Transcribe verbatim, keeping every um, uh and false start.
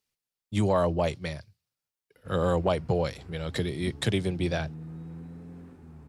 you are a white man or a white boy. You know, could it could even be that.